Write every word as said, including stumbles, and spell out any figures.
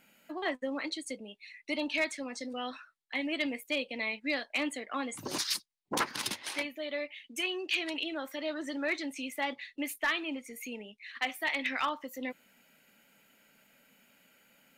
I was, and what interested me didn't care too much, and well, I made a mistake, and I real answered honestly. Days later, ding, came an email, said it was an emergency, said Miss Stein needed to see me. I sat in her office, and her